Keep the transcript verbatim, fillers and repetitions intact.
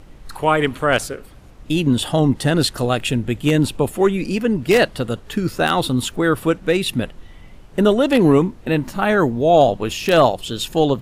It's quite impressive. Eden's home tennis collection begins before you even get to the two thousand square foot basement. In the living room, an entire wall with shelves is full of